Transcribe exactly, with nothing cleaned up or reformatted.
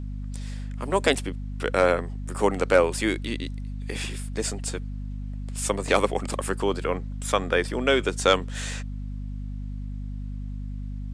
I'm not going to be um, recording the bells. You, you, if you've listened to some of the other ones that I've recorded on Sundays, you'll know that um,